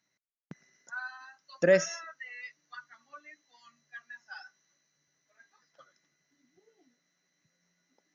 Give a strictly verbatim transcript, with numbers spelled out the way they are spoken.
Tres. De guacamole con carne asada, ¿correcto?